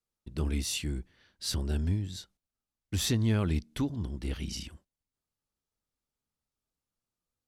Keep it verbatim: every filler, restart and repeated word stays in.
dans les cieux s'en amusent, le Seigneur les tourne en dérision.